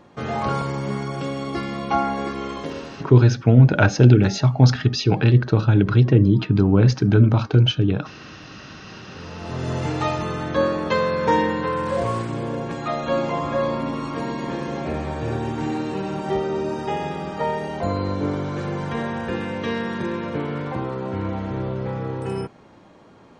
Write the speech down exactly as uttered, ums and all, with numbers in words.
Correspondent à celles de la circonscription électorale britannique de West Dunbartonshire.